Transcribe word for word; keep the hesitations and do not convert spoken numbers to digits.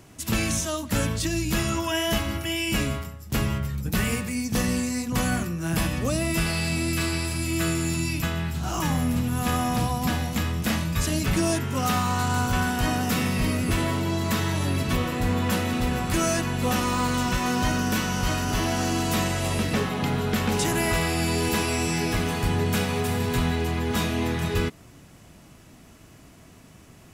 Be so good to you and me, but maybe they ain't learned that way. Oh no, say goodbye, goodbye today.